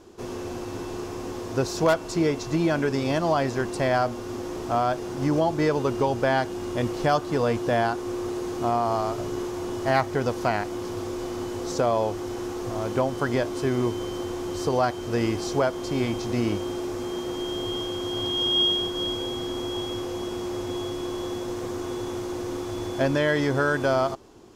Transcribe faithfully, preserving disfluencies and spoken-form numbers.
the swept T H D under the Analyzer tab, uh, you won't be able to go back and calculate that uh, after the fact. So uh, don't forget to select the swept T H D. And there you heard uh,